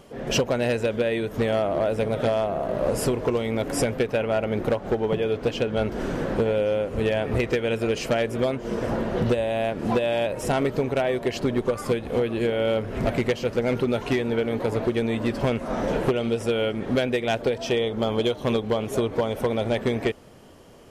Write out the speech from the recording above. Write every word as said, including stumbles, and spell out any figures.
Sokkal nehezebb eljutni a, a, ezeknek a szurkolóinknak Szentpétervárra, mint Krakóba, vagy adott esetben ö, ugye hét évvel ezelőtt Svájcban, de, de számítunk rájuk, és tudjuk azt, hogy, hogy ö, akik esetleg nem tudnak kijönni velünk, azok ugyanúgy itthon különböző vendéglátóegységekben vagy otthonukban szurkolni fognak nekünk.